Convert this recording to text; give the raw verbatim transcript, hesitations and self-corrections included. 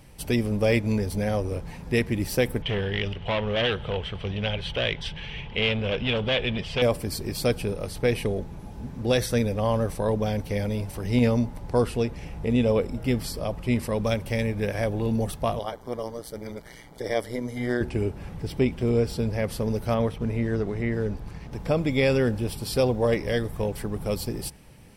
Stephen Vaden is now the Deputy Secretary of the Department of Agriculture for the United States. And, uh, you know, that in itself is, is such a, a special blessing and honor for Obion County, for him personally. And, you know, it gives opportunity for Obion County to have a little more spotlight put on us, and then to have him here to, to speak to us, and have some of the congressmen here that were here, and to come together and just to celebrate agriculture, because it's